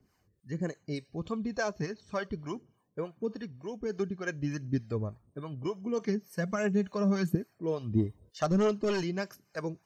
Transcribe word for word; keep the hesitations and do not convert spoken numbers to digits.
যেখানে এই প্রথমটিতে আছে ছয়টি গ্রুপ এবং প্রতিটি গ্রুপে দুটি করে ডিজিট বিদ্যমান এবং গ্রুপগুলোকে সেপারেটেড করা হয়েছে ক্লোন দিয়ে। সাধারণত লিনাক্স এবং